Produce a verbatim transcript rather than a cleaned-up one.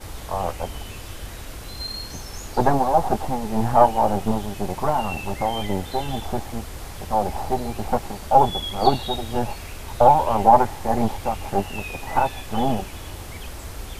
Uh, but then we're also changing how water is moving through the ground with all of these drainage systems, with all the city infrastructure, all of the roads that exist, all our water shedding structures with attached drainage.